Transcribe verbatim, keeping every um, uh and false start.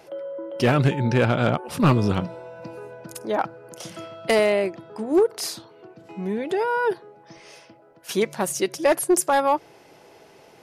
gerne in der Aufnahme sein? Ja, äh, gut, müde, viel passiert die letzten zwei Wochen.